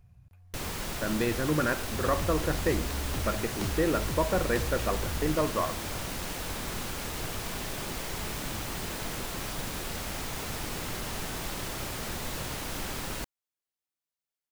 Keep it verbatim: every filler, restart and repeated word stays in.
També és anomenat Roc del Castell, perquè conté les poques restes del castell dels Horts.